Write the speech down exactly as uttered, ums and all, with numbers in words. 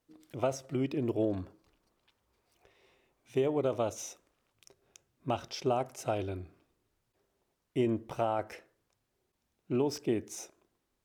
Was blüht in Rom? Wer oder was macht Schlagzeilen in Prag? Los geht's!